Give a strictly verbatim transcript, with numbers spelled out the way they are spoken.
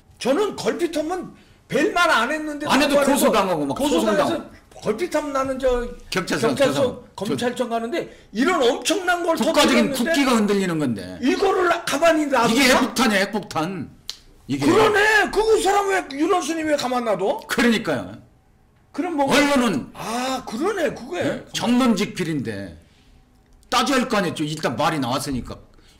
저는 걸핏하면 벨만 안 했는데 안 해도 고소당하고 막 고소당해서 걸핏하면 나는 저 경찰서, 경찰서 검찰청 가는데 이런 엄청난 걸 국가적인 국기가 흔들리는 건데 이거를 가만히 놔둬. 이게 핵폭탄이야, 핵폭탄. 이게. 그러네. 그 사람 왜 윤원순이 왜 가만 놔둬? 그러니까요. 그럼 뭐 언론은 아 그러네 그게 네? 정론직필인데 따져야 할 거 아니었죠. 일단 말이 나왔으니까